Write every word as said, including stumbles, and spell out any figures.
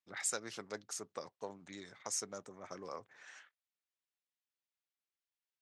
أنا حسابي في البنك ست أرقام دي حاسس إنها هتبقى حلوة أوي.